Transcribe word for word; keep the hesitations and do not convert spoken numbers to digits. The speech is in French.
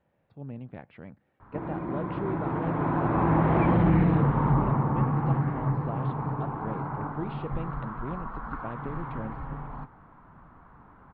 Manufacturing. Get that luxury behind your quince.com slash upgrade for free shipping and three hundred sixty-five day returns.